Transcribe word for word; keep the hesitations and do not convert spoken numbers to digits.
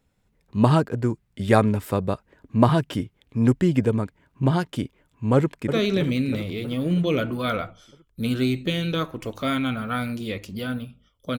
ꯃꯍꯥꯛ ꯑꯗꯨ ꯌꯥꯝꯅ ꯐꯕ ꯃꯍꯥꯛꯀꯤ ꯅꯨꯄꯤꯒꯤꯗꯃꯛ ꯃꯍꯥꯛꯀꯤ ꯃꯔꯨꯞꯀꯤ ile minne yenye umbo la duara niliipenda kutokana na rangi ya kijani.